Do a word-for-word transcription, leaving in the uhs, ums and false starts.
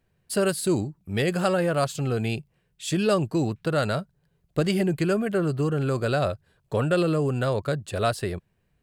సరస్సు మేఘాలయ రాష్ట్రంలోని షిల్లాంగ్కు ఉత్తరాన పదిహేను కిలోమీటర్ల దూరంలో గల కొండలలో ఉన్న ఒక జలాశయం.